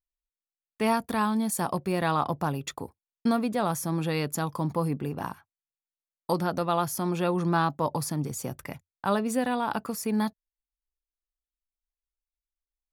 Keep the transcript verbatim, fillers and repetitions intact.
Teatrálne sa opierala o paličku, no videla som, že je celkom pohyblivá. Odhadovala som, že už má po osemdesiatke, ale vyzerala ako si na